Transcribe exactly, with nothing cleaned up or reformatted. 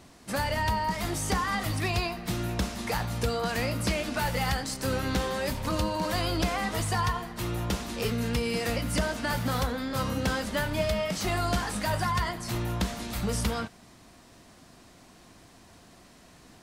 Творяемся людьми, который день подряд штурмует буры небеса, и мир идет на дно, но вновь нам нечего сказать. Мы смотрим.